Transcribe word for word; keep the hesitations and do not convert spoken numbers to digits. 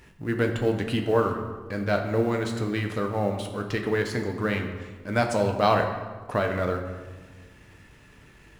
We've been told to keep order, and that no one is to leave their homes or take away a single grain, and that's all about it, cried another.